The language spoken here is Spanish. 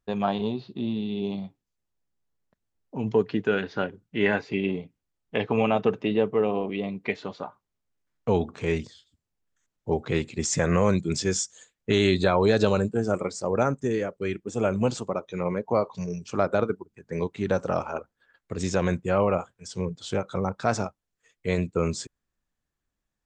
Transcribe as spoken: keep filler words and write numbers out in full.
de maíz y un poquito de sal. Y es así, es como una tortilla, pero bien quesosa. Ok, ok, Cristiano. Entonces, eh, ya voy a llamar entonces al restaurante a pedir pues el almuerzo para que no me coja como mucho la tarde porque tengo que ir a trabajar precisamente ahora. En este momento estoy acá en la casa. Entonces,